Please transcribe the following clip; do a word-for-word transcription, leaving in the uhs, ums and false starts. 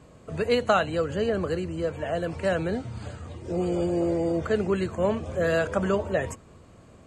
بايطاليا والجاليه المغربيه في العالم كامل. وكنقول لكم قبلوا الاعتماد.